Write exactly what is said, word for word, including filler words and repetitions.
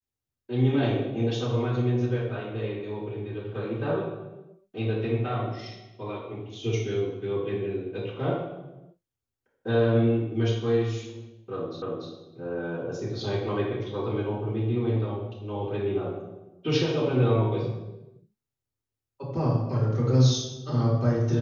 A minha mãe ainda estava mais ou menos aberta à ideia de eu aprender a tocar guitarra, ainda tentámos falar com professores para eu, para eu aprender a tocar. Ahm, mas depois, pronto, pronto, ah, a situação económica em Portugal também não o permitiu, então não aprendi nada. Tu chegaste a aprender alguma coisa? Opa, olha, por acaso, há pá, aí